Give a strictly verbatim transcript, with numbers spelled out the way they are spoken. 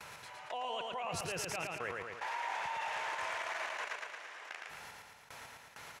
all across this country.